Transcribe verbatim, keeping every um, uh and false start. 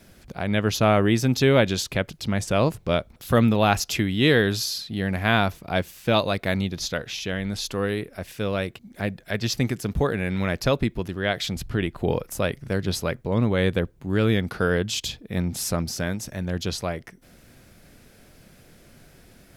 I never saw a reason to. I just kept it to myself. But from the last two years, year and a half, I felt like I needed to start sharing this story. I feel like I, I just think it's important. And when I tell people, the reaction's pretty cool. It's like they're just like blown away. They're really encouraged in some sense. And they're just like,